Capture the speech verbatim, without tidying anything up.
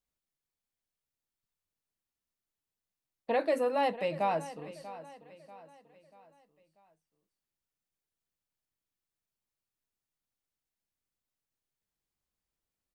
Creo que esa es la de Pegasus.